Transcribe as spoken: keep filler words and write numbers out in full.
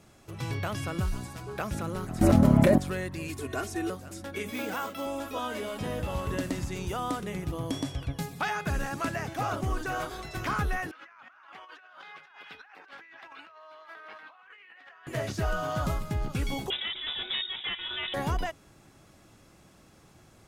Dance a lot, dance a lot. Get ready to dance a lot. If it happen for your neighbor, then it's in your neighbor. I better mole komujo. Hallelujah.